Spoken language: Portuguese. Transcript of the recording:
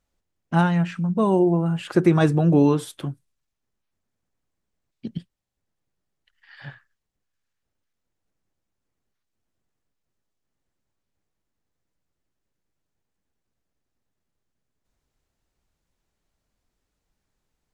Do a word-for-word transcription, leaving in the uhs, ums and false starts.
Ah, eu acho uma boa. Acho que você tem mais bom gosto.